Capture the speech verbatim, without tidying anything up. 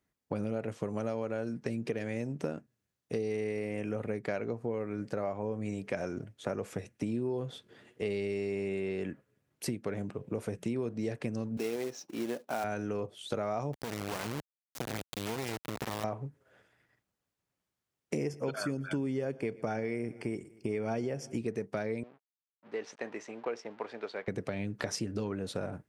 Bueno, la reforma laboral te incrementa eh, los recargos por el trabajo dominical, o sea, los festivos, eh, sí, por ejemplo, los festivos, días que no debes ir a los trabajos por igual trabajo. Es Claro, opción claro. tuya que pague, que, que vayas y que te paguen del setenta y cinco al cien por ciento, o sea, que te paguen casi el doble, o sea,